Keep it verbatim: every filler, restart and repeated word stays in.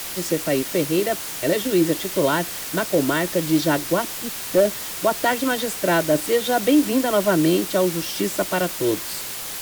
O Cefaí Ferreira, ela é juíza titular na comarca de Jaguapitã. Boa tarde, magistrada. Seja bem-vinda novamente ao Justiça para Todos.